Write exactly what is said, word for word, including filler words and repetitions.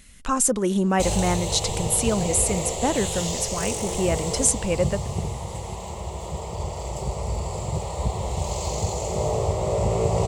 Possibly he might have managed to conceal his sins better from his wife if he had anticipated that...